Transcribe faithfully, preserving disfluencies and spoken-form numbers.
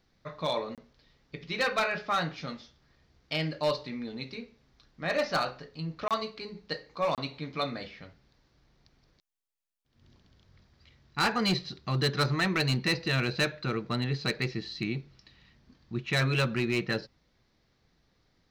colon epithelial barrier functions and host immunity may result in chronic in colonic inflammation. Agonists of the transmembrane intestinal receptor guanylyl cyclase C, which I will abbreviate as